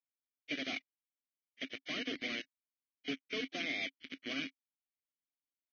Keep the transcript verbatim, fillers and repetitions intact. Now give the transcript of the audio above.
pick it up. But the final one was so bad to the black